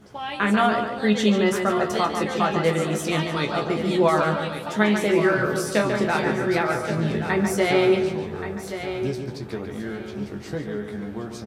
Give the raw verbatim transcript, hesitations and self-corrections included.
I'm not preaching this from a toxic positivity standpoint of that you are trying to say that you're stoked about your three-hour commute. I'm saying, I'm saying this particular irritant or trigger can worsen.